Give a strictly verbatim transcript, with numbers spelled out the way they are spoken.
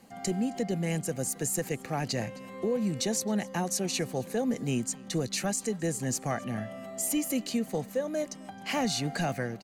to meet the demands of a specific project, or you just want to outsource your fulfillment needs to a trusted business partner, C C Q Fulfillment has you covered.